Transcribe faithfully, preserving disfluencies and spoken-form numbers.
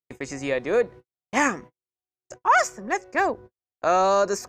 fishes here, dude. Damn. It's awesome. Let's go. Uh, the